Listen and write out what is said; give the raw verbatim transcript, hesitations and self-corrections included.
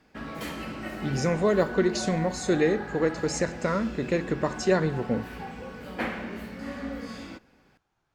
Ils envoient leurs collections morcelées pour être certains que quelques parties arriveront.